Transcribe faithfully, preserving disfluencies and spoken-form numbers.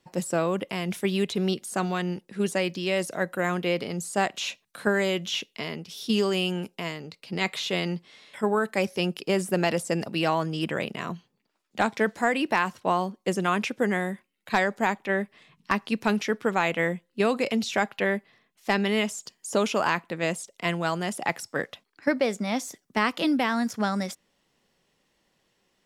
episode and for you to meet someone whose ideas are grounded in such courage and healing and connection. Her work, I think, is the medicine that we all need right now. Doctor Parthi Bathwal is an entrepreneur, chiropractor, acupuncture provider, yoga instructor, feminist, social activist, and wellness expert. Her business, Back in Balance Wellness,